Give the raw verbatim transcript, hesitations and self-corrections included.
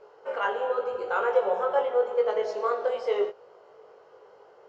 কালী নদীকে, তা না যে মহাকালী নদীকে তাদের সীমান্ত হিসেবে